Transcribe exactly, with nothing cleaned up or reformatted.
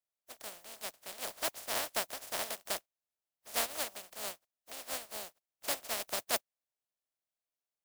thì thường đi gặp với hiệu cấp xã và các xã lân cận. Dáng người bình thường, đi hơi gù, chân trái có tật.